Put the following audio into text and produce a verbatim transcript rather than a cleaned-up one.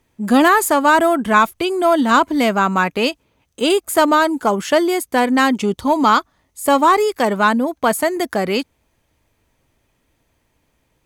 ઘણા સવારો ડ્રાફ્ટિંગનો લાભ લેવા માટે એકસમાન કૌશલ્ય સ્તરના જૂથોમાં સવારી કરવાનું પસંદ કરે.